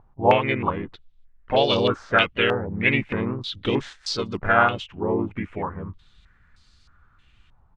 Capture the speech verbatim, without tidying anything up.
long and late. Paul Ellis sat there, and many things, ghosts of the past, rose before him.